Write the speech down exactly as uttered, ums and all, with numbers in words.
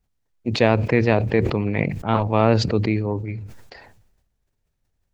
जाते जाते तुमने आवाज तो दी होगी।